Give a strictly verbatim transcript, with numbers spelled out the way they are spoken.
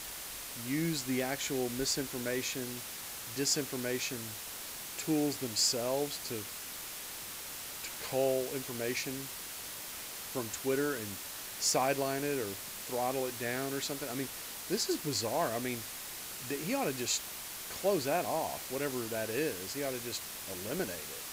use the actual misinformation, disinformation tools themselves to, to cull information from Twitter and sideline it or throttle it down or something. I mean, this is bizarre. I mean, he ought to just close that off, whatever that is. He ought to just eliminate it.